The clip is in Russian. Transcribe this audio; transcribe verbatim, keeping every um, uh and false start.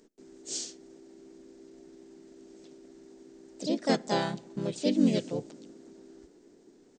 три кота мультфильм ютуб.